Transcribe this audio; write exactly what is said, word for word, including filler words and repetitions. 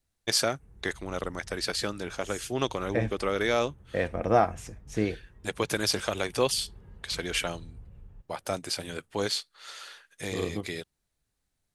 esa, que es como una remasterización del Half-Life uno con algún Es, que otro agregado. es verdad, sí. Sí. Después tenés el Half-Life dos, que salió ya un- bastantes años después, eh, Ujú. que